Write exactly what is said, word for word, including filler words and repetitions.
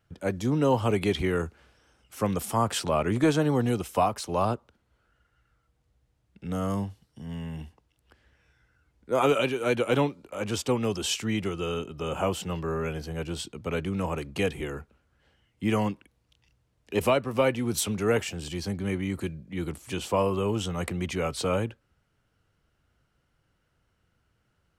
I do know how to get here from the Fox lot. Are you guys anywhere near the Fox lot? No? Mm. I, I, I, I don't, I just don't know the street or the, the house number or anything. I just, but I do know how to get here. You don't, if I provide you with some directions, do you think maybe you could, you could just follow those and I can meet you outside?